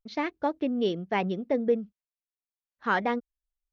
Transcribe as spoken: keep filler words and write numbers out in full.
sát có kinh nghiệm và những tân binh. Họ đang